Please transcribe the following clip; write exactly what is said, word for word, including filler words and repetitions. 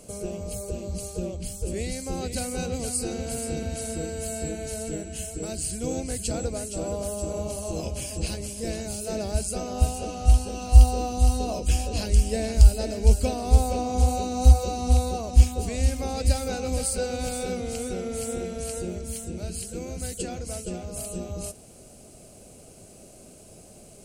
في ماتم الحسین مظلوم کربلا حی علی العذاب حی علی البکا في ماتم الحسین مظلوم کربلا.